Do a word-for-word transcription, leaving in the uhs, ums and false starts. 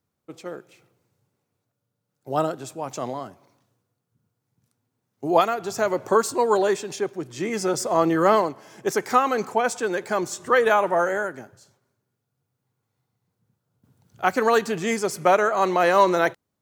to church? Why not just watch online? Why not just have a personal relationship with Jesus on your own? It's a common question that comes straight out of our arrogance. I can relate to Jesus better on my own than I can